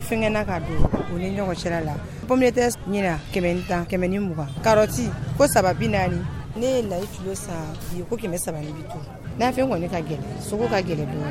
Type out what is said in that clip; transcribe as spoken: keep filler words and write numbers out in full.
Fingena kado uni nyoko chelala. Pomme de terre nyina kementa kemeni muga. Karoti ko sababinani ne la ifilo sa yoko kemesa bani bitu. Na fe ngone ka gele. Soko ka gele do.